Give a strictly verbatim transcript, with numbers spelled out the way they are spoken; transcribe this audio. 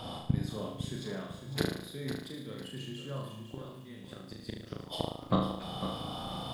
没错，是这样，是这样，所以这个确实需要通过练习进行转化。